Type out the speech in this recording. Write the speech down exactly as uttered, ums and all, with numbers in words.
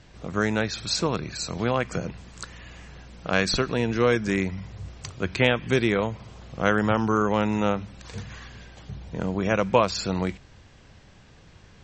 a very nice facility, so we like that. I certainly enjoyed the the camp video. I remember when uh, you know we had a bus and we